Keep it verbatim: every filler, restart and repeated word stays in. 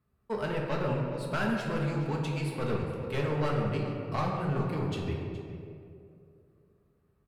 అనే పదం స్పానిష్ మరియు పోర్చుగీస్ పదం కెనోవా నుండి ఆంగ్లంలోకి వచ్చింది.